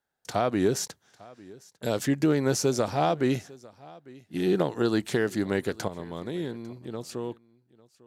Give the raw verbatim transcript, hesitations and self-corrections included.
hobbyist. Uh, if you're doing this as a hobby, you don't really care if you make a ton of money, and you know, throw